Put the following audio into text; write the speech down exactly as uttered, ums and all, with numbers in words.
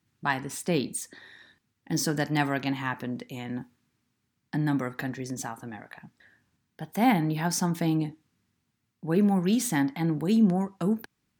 by the states. And so that never again happened in a number of countries in South America. But then you have something way more recent and way more open.